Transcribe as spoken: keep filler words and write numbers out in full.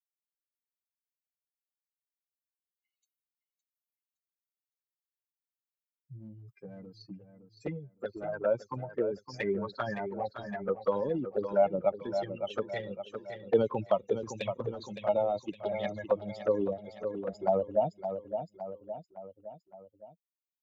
Mm, claro, sí. Sí, pues la verdad es como que seguimos también como planeando todo y pues la verdad aprecio mucho que, que me compartes esta información para así planear mejor nuestro día, nuestro día, pues la verdad, la verdad, la verdad, la verdad, la verdad.